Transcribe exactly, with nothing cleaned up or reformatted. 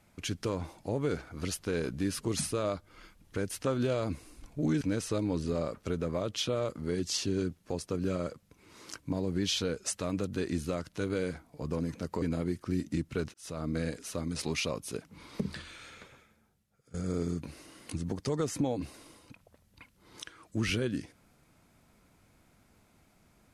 Očito ove vrste diskursa predstavlja uvid ne samo za predavača, već postavlja malo više standarde i zahteve od onih na koji navikli i pred same, same slušaoce. E, zbog toga smo u želji